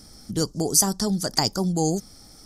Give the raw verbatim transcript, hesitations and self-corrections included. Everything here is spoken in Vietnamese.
được Bộ Giao thông Vận tải công bố.